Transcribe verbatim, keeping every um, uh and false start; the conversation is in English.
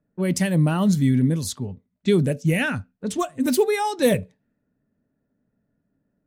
We attended Mounds View to middle school. Dude, that's, yeah, that's what, that's what we all did.